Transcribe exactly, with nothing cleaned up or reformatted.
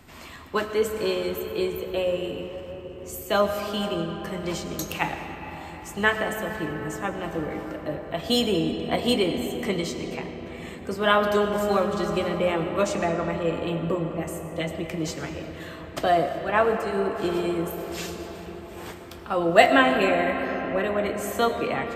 What this is, is a self-heating conditioning cap. It's not that self-heating, that's probably not the word, but a, a heating, a heated conditioning cap. Because what I was doing before was just getting a damn grocery bag on my head and boom, that's, that's me conditioning my hair. But what I would do is, I would wet my hair, wet it, wet it, soak it actually.